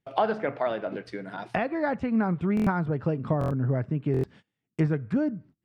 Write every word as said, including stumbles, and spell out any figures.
I'll just get a parlay under two and a half. Edgar got taken on three times by Clayton Carpenter, who I think is is a good